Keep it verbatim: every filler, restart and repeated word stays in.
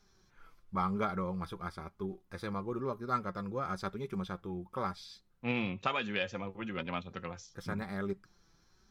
Bangga dong masuk A satu. S M A gue dulu waktu itu angkatan gue A satunya cuma satu kelas. Hmm, sama juga S M A gue juga cuma satu kelas. Kesannya elit.